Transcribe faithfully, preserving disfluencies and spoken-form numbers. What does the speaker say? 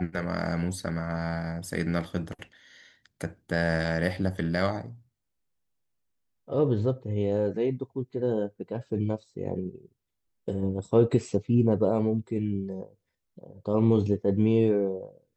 مع موسى مع سيدنا الخضر. كانت آه، رحلة في اللاوعي. اه بالظبط، هي زي الدخول كده في كهف النفس يعني. آه، خارق السفينة بقى ممكن آه، ترمز لتدمير